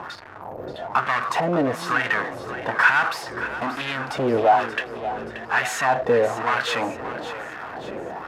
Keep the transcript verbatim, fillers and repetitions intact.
About ten minutes later, the cops and E M T arrived. I sat there watching.